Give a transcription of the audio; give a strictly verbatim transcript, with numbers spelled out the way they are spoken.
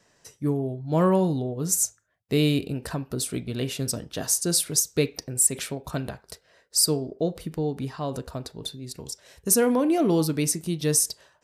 Your moral laws, they encompass regulations on justice, respect, and sexual conduct. So all people will be held accountable to these laws. The ceremonial laws are basically just